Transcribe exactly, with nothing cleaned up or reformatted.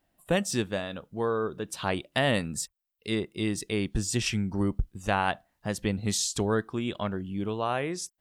Offensive end were the tight ends. It is a position group that has been historically underutilized.